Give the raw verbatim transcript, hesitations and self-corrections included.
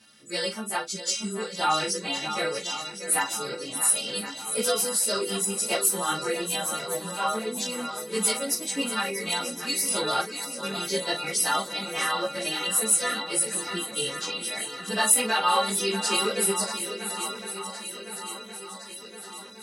really comes out to two dollars a manicure, which is absolutely insane. It's also so easy to get salon-grade nails at home without the machine. The difference between how your nails used to look when you did them yourself and now with the manning system is a complete game changer. The best thing about Olive and June too is it's